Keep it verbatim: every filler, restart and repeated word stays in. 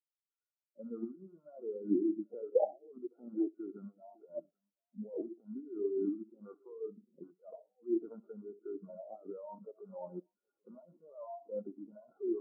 And the reason that is, is because all of the transistors in the op-amp, what we can do is we can refer, we've got all these different transistors and they all have their own different noise. The nice thing about op-amp is you can actually